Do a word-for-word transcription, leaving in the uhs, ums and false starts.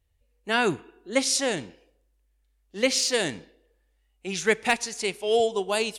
No, listen. Listen. He's repetitive all the way